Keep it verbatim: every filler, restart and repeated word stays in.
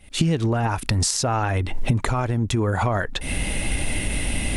She had laughed and sighed and caught him to her heart.